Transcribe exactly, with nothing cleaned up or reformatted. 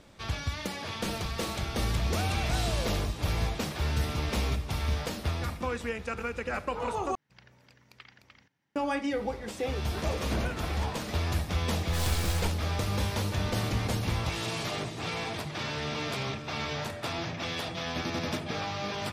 Boys, we ain't done about the gap. Oh. No idea what you're saying.